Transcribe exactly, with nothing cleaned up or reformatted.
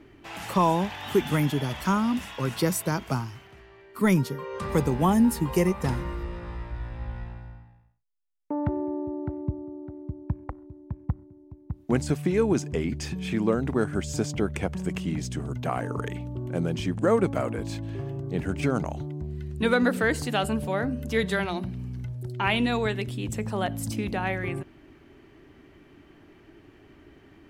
Call quick granger dot com or just stop by. Grainger, for the ones who get it done. When Sophia was eight, she learned where her sister kept the keys to her diary, and then she wrote about it in her journal. November first, two thousand four. Dear Journal, I know where the key to Colette's two diaries.